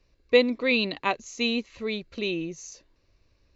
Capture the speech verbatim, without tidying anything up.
Been green at C three please.